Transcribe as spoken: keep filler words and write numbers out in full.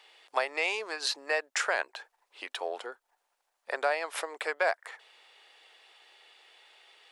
"My name is Ned Trent," he told her, "and I am from Quebec."